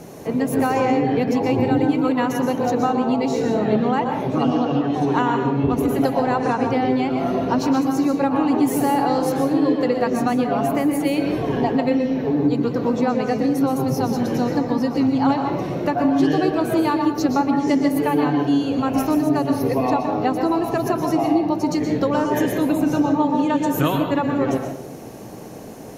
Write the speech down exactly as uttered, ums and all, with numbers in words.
Dneska je, jak říkají teda lidi, dvojnásobek třeba lidí než minule a vlastně se to koná pravidelně a všimla jsem si, že opravdu lidi se spojují, tedy takzvaně vlastenci, ne, nevím, někdo to používá v negativním slova smyslu, já myslím, že celkem pozitivní, ale tak může to být vlastně nějaký třeba, vidíte dneska nějaký, máte z toho dneska dost, třeba, já z toho mám dneska docela pozitivní pocit, že touhle cestou by se to mohlo ubírat, že se no. teda budou